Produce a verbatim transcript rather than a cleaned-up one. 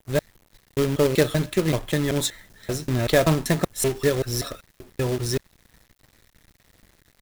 quatre-vingts curie quarante cinquante zéro zéro zéro